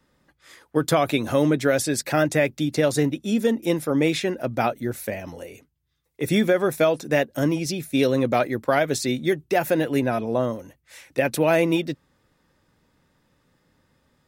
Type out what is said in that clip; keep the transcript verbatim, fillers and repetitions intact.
We're talking home addresses, contact details, and even information about your family. If you've ever felt that uneasy feeling about your privacy, you're definitely not alone. That's why I need to